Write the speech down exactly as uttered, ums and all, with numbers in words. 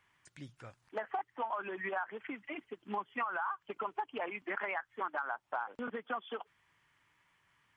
Explique. Le fait qu'on lui a refusé cette motion-là, c'est comme ça qu'il y a eu des réactions dans la salle. Nous étions sur